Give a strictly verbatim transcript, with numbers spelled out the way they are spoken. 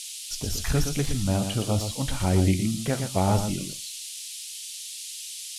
des christlichen Märtyrers und Heiligen Gervasius.